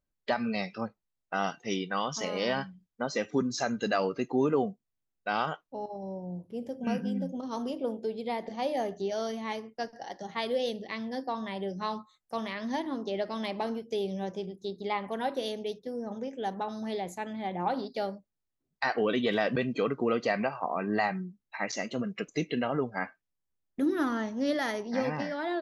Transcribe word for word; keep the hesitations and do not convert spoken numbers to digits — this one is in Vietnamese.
trăm ngàn thôi. À, thì nó sẽ À, nó sẽ full xanh từ đầu tới cuối luôn đó. ồ, kiến thức Ừ, mới, kiến thức ừ. mới không biết luôn. Tôi chỉ ra tôi thấy rồi chị ơi, hai c- c- tụi hai đứa em tụi ăn cái con này được không? Con này ăn hết không chị? Rồi con này bao nhiêu tiền rồi thì chị chị làm con đó cho em đi, chứ không biết là bông hay là xanh hay là đỏ gì hết trơn. À, ủa, vậy là bên chỗ Cù Lao Chàm đó họ làm hải sản cho mình trực tiếp trên đó luôn hả? Đúng rồi, nghĩa là vô cái À, gói đó